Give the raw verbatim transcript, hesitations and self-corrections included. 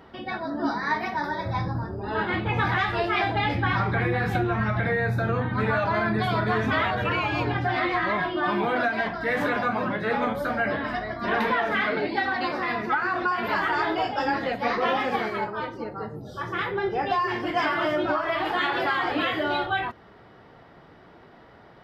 అక్కడే చేస్తాం అక్కడే చేస్తారు మీరు వ్యాపారం చేసుకోండి కేసు కడతాం జైలు పంపిస్తాం రండి